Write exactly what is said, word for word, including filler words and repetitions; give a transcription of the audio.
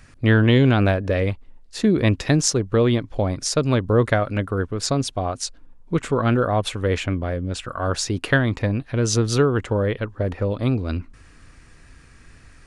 Near noon on that day, two intensely brilliant points suddenly broke out in a group of sunspots, which were under observation by Mister R C Carrington at his observatory at Red Hill, England.